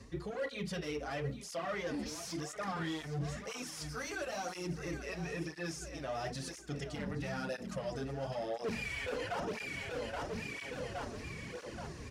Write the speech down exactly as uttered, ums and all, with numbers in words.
record you today. I'm sorry I want you to stop. He's screaming at me, and, and, and, and it just, you know, I just put the camera down and crawled into a hole.